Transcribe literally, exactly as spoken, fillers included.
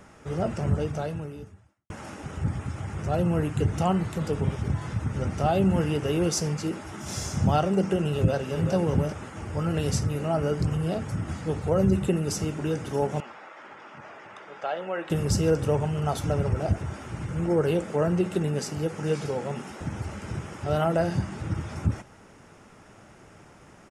இதுதான் தமிழை தாய்மொழி. தாய்மொழிக்குத்தான் முக்கியத்துவம் கொடுக்குது. இந்த தாய்மொழியை தயவு செஞ்சு மறந்துட்டு நீங்கள் வேறு எந்த ஒரு ஒன்று நீங்கள் செஞ்சீங்கன்னா அதாவது நீங்கள் உங்கள் குழந்தைக்கு நீங்கள் செய்யக்கூடிய துரோகம். தாய்மொழிக்கு நீங்கள் செய்கிற துரோகம்னு நான் சொல்ல விரும்பலை, உங்களுடைய குழந்தைக்கு நீங்கள் செய்யக்கூடிய துரோகம். அதனால்